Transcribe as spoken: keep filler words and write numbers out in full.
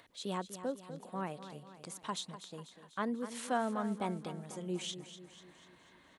She had spoken quietly, dispassionately, and with firm, unbending resolution.